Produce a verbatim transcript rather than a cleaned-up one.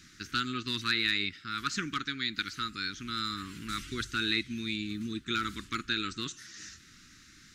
Están los dos ahí, ahí. Uh, va a ser un partido muy interesante. Es una, una apuesta late muy, muy clara por parte de los dos.